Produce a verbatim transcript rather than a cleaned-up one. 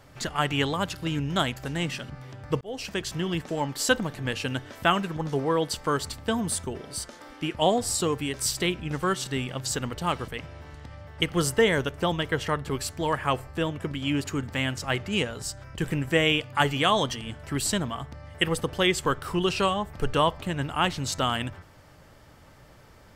to ideologically unite the nation. The Bolsheviks' newly formed Cinema Commission founded one of the world's first film schools, the All-Soviet State University of Cinematography. It was there that filmmakers started to explore how film could be used to advance ideas, to convey ideology through cinema. It was the place where Kuleshov, Pudovkin, and Eisenstein